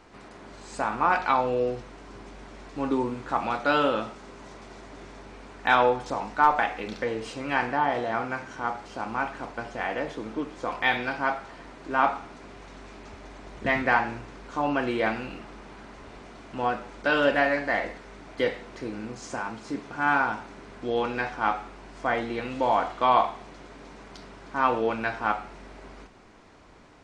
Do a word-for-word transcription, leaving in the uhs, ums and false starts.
สามารถเอาโมดูลขับมอเตอร์ แอล สองเก้าแปดเอ็น ไปใช้งานได้แล้วนะครับสามารถขับกระแสได้ ศูนย์จุดสอง แอมป์นะครับรับแรงดันเข้ามาเลี้ยงมอเตอร์ได้ตั้งแต่เจ็ดถึงสามสิบห้าโวลต์นะครับไฟเลี้ยงบอร์ดก็ห้าโวลต์นะครับ